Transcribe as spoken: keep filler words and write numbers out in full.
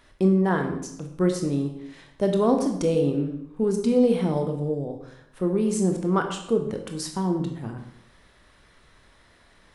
In Nantes of Brittany there dwelt a dame, who was dearly held of all, for reason of the much good that was found in her.